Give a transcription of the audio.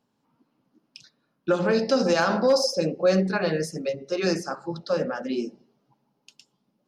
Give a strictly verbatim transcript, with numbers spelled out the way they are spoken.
Los restos de ambos se encuentran en el Cementerio de San Justo de Madrid.